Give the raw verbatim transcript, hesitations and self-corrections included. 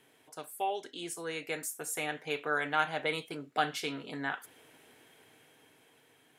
to fold easily against the sandpaper and not have anything bunching in that.